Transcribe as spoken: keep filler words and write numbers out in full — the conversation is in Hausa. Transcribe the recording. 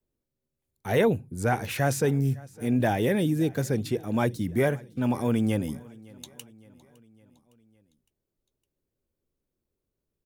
A yau za a sha sanyi inda yanayi zai kasance a maki biyar na ma'aunin yanayi.